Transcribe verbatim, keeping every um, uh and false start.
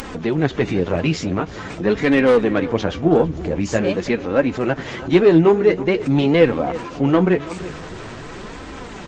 de una especie rarísima del género de mariposas búho, que habita en el desierto de Arizona, lleve el nombre de Minerva, un nombre